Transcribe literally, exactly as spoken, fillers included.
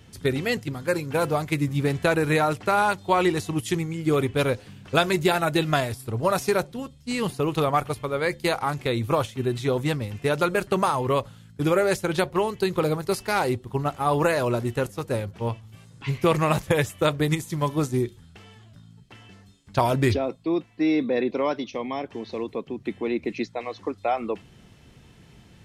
esperimenti magari in grado anche di diventare realtà, quali le soluzioni migliori per la mediana del maestro. Buonasera a tutti, un saluto da Marco Spadavecchia, anche ai Vrosci in regia ovviamente, e ad Alberto Mauro, che dovrebbe essere già pronto in collegamento Skype con un'aureola di terzo tempo intorno alla testa, benissimo così. Ciao Albi. Ciao a tutti, ben ritrovati, ciao Marco, un saluto a tutti quelli che ci stanno ascoltando.